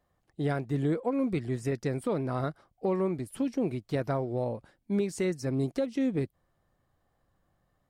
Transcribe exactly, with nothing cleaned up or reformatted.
Yang dilu Olympic luze tenso na Olympic sojungi gyada wo mixe zamin kyabjube